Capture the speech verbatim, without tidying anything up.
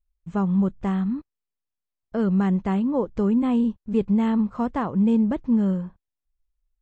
Vòng một tám. Ở màn tái ngộ tối nay, Việt Nam khó tạo nên bất ngờ.